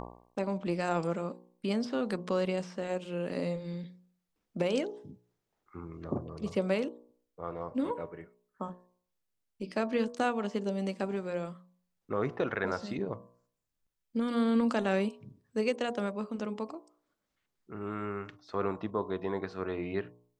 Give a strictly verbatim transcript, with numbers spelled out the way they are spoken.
Está complicado, pero pienso que podría ser em, Bale, Mm, No, no, Christian no. Bale, No, no, ¿no? DiCaprio. Ah, DiCaprio estaba por decir también DiCaprio, pero ¿No viste El no sé. Renacido? No, no, no, nunca la vi. ¿De qué trata? ¿Me puedes contar un poco? Mm, sobre un tipo que tiene que sobrevivir